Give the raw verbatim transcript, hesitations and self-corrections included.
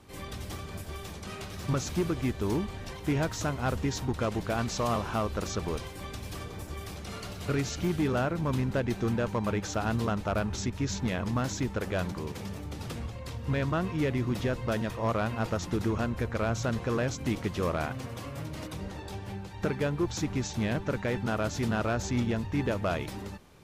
Meski begitu, pihak sang artis buka-bukaan soal hal tersebut. Rizky Bilar meminta ditunda pemeriksaan lantaran psikisnya masih terganggu. Memang ia dihujat banyak orang atas tuduhan kekerasan ke Lesti Kejora. Terganggu psikisnya terkait narasi-narasi yang tidak baik.